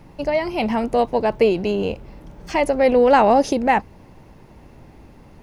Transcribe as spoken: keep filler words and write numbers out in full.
นี่ก็ยังเห็นทำตัวปกติดีใครจะไปรู้ล่ะว่าเขาคิดแบบ